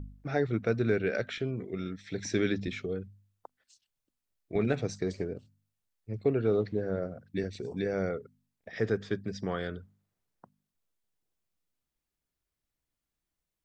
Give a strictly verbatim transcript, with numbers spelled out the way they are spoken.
أهم حاجة في البادل الرياكشن والفلكسبيليتي شوية، والنفس كده كده. يعني كل الرياضات ليها ليها ليها حتت فتنس معينة.